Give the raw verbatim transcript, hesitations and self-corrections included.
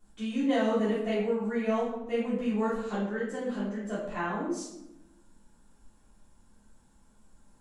Do you know that if they were real, they would be worth hundreds and hundreds of pounds?